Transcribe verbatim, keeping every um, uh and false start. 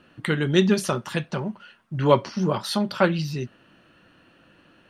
que le médecin traitant doit pouvoir centraliser